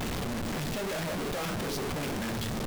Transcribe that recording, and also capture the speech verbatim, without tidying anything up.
Until I have a doctor's appointment.